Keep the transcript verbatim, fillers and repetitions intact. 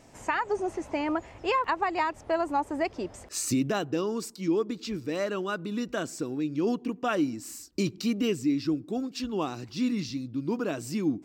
no sistema e avaliados pelas nossas equipes. Cidadãos que obtiveram habilitação em outro país e que desejam continuar dirigindo no Brasil